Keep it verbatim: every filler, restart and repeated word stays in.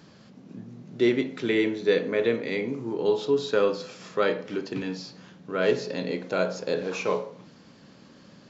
David claims that Madam Eng who also sells fried glutinous rice and egg tarts at her shop